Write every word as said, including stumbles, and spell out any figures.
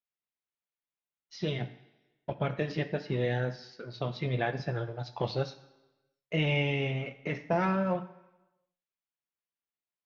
Sí, comparten ciertas ideas, son similares en algunas cosas. Eh, está